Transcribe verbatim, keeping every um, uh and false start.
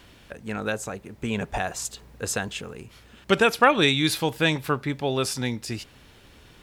You know, that's like being a pest, essentially. But that's probably a useful thing for people listening to